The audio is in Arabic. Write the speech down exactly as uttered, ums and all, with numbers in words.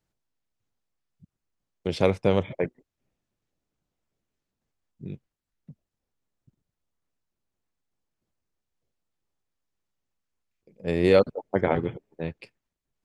مش عارف تعمل حاجة. م. ايه اكتر حاجة عجبتك هناك؟